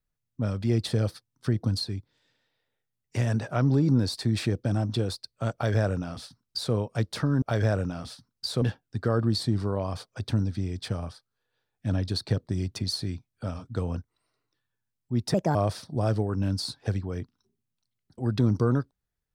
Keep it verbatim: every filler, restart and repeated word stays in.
uh, V H F frequency. And I'm leading this two ship and I'm just, uh, I've had enough. So I turned, I've had enough. So the guard receiver off, I turned the V H off and I just kept the A T C uh, going. We take off live ordnance, heavyweight. We're doing burner